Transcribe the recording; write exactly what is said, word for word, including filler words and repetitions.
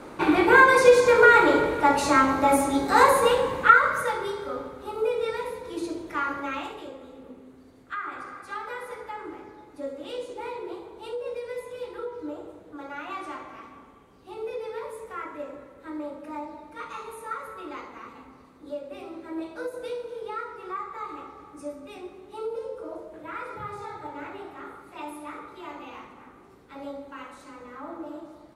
विभावशिष्ट माने कक्षा दसवीं अ से आप सभी को हिंदी दिवस की शुभकामनाएं देती हूँ। आज चौदह सितंबर जो देश भर में हिंदी दिवस के रूप में मनाया जाता है। हिंदी दिवस का दिन हमें गर्व का एहसास दिलाता है। ये दिन हमें उस दिन की याद दिलाता है जिस दिन हिंदी को राजभाषा बनाने का फैसला किया गया था। अनेक पाठशालाओं में